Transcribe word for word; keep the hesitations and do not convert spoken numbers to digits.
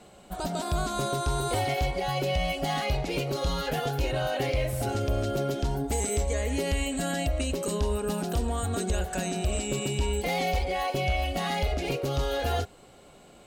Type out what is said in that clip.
Kai